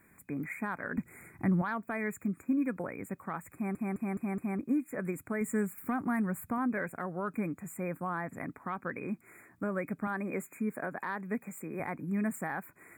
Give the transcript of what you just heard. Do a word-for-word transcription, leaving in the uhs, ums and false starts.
being shattered, and wildfires continue to blaze across Can Can Can Can Can. Each of these places, frontline responders are working to save lives and property. Lily Caprani is chief of advocacy at UNICEF.